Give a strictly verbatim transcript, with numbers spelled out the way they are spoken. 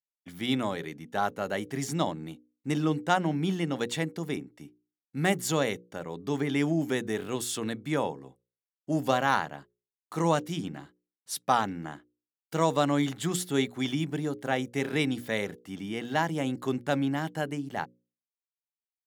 Il vino ereditata dai trisnonni nel lontano millenovecentoventi. Mezzo ettaro dove le uve del Rosso Nebbiolo, uva rara, croatina, spanna, trovano il giusto equilibrio tra i terreni fertili e l'aria incontaminata dei laghi.